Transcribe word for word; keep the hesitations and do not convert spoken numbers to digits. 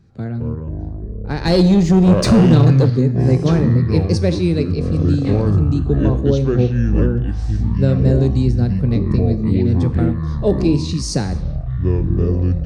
Parang I, I usually tune out a bit, like, like if, especially like if hindi hindi ko makuha yung hook or the melody is not connecting with me. Medyo parang okay, she's sad. The melody.